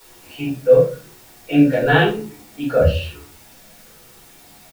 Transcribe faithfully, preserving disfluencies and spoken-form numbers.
Egipto, en Canaán y Kush.